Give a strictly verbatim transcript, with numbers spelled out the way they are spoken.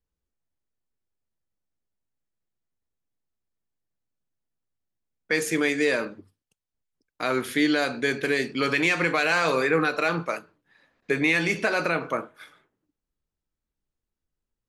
Pésima idea. Alfila de tres. Lo tenía preparado, era una trampa. Tenía lista la trampa.